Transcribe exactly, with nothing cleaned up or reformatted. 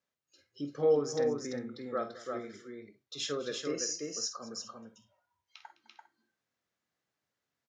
He paused and breathed rather freely, to show that this was comedy.